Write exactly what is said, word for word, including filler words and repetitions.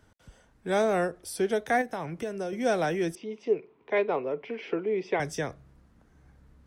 然而，随着该党变得越来越激进，该党的支持率下降。